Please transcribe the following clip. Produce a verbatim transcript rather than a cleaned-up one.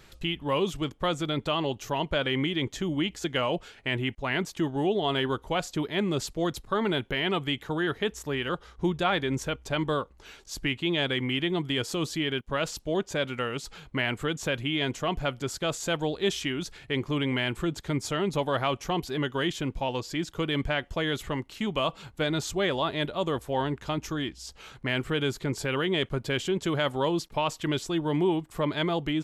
Pete rose with President Donald Trump at a meeting two weeks ago, and he plans to rule on a request to end the sport's permanent ban of the career hits leader who died in September. Speaking at a meeting of the Associated Press sports editors, Manfred said he and Trump have discussed several issues, including Manfred's concerns over how Trump's immigration policies could impact players from Cuba, Venezuela, and other foreign countries. Manfred is considering a petition to have Rose posthumously removed from M L B's